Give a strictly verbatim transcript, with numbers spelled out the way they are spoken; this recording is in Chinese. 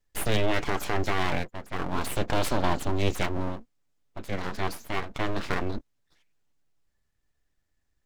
是因为他参加了一个叫《我是歌手》的综艺节目，我记得好像是在跟韩